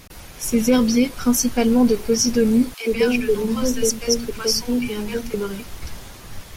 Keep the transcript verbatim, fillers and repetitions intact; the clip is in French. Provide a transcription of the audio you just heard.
Ces herbiers, principalement de posidonie, hébergent de nombreuses espèces de poissons et invertébrés.